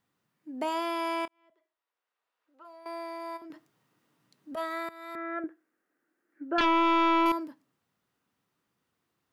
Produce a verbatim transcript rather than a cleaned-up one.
Bab, bomb, bomb, bomb.